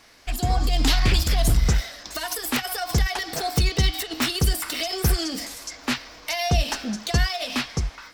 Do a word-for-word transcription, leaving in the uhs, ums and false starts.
So um den Pack nicht treffst. Was ist das auf deinem Profilbild für ein fieses Grinsen? Ey, geil!